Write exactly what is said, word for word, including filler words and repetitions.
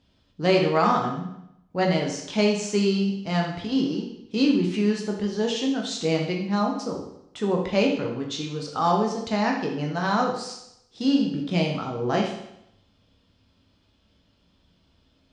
Later on, when as K C M P, he refused the position of standing counsel to a paper which he was always attacking in the House. He became a life